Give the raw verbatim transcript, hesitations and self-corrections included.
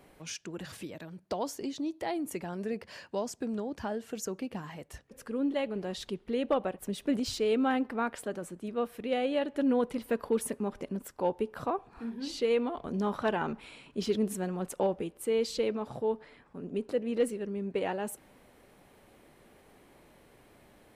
durchführen. Und das ist nicht die einzige Änderung, was es beim Nothelfer so gegeben hat. Das Grundlegende ist geblieben, aber zum Beispiel die Schema haben gewechselt. Also die, die früher den Nothilfekurs gemacht haben, noch das G O B I C-Schema. Mhm. Und nachher ähm, ist irgendwann mal das A B C-Schema gekommen. Und mittlerweile sind wir mit dem B L S